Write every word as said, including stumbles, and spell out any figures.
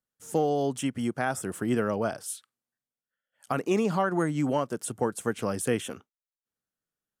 full G P U pass-through for either O S on any hardware you want that supports virtualization.